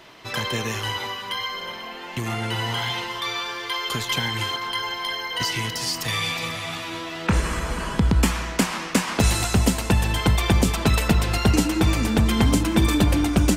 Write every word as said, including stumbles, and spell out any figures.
Nunca te dejo. You wanna know why? Cause Journey is here to stay.